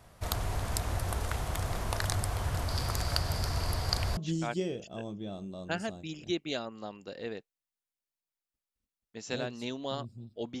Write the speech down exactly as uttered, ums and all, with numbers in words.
Bilge ama bir yandan da sanki. Bilge bir anlamda, evet. Mesela evet. Neuma o